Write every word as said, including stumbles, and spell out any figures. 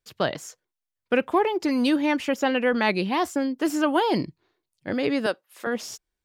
place. But according to New Hampshire Senator Maggie Hassan, this is a win, or maybe the first